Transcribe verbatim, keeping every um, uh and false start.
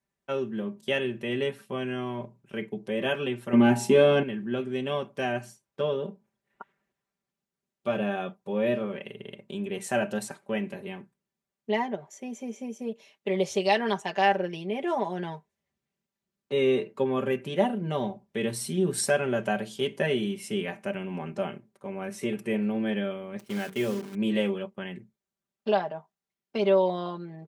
bloquear el teléfono, recuperar la información, el bloc de notas, todo, para poder eh, ingresar a todas esas cuentas, digamos. Claro, sí, sí, sí, sí. ¿Pero le llegaron a sacar dinero o no? Eh, como retirar, no, pero sí usaron la tarjeta y sí, gastaron un montón. Como decirte un número estimativo, mil euros con él. Claro. Pero,